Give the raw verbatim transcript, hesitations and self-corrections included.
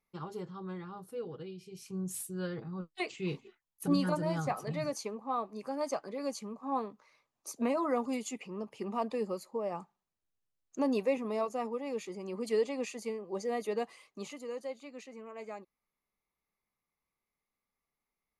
了解他们，然后费我的一些心思，然后去怎么样怎么样。你刚才讲的这个情况，你刚才讲的这个情况，没有人会去评评判对和错呀。那你为什么要在乎这个事情？你会觉得这个事情，我现在觉得你是觉得在这个事情上来讲。